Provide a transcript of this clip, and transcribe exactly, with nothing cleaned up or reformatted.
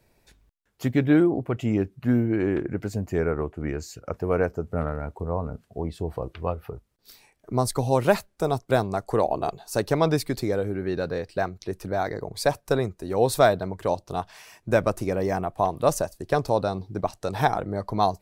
Tycker du och partiet du representerar då, Tobias, att det var rätt att bränna den här Koranen? Och i så fall, varför? Man ska ha rätten att bränna Koranen. Sen kan man diskutera huruvida det är ett lämpligt tillvägagångssätt eller inte. Jag och Sverigedemokraterna debatterar gärna på andra sätt. Vi kan ta den debatten här, men jag kommer alltid